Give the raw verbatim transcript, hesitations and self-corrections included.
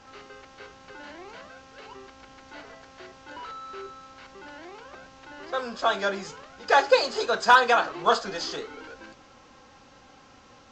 I'm trying to get these. You guys can't take your time. You gotta rush through this shit.